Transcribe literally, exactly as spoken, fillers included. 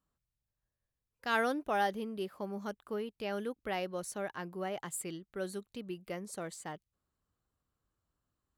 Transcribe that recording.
কাৰণ পৰাধীন দেশসমূহতকৈ তেওঁলোক প্ৰায় বছৰ আগুৱাই আছিল প্ৰযুক্তি বিজ্ঞান চৰ্চাত